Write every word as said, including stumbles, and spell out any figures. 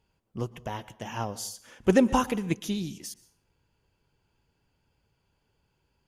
looked back at the house, but then pocketed the keys.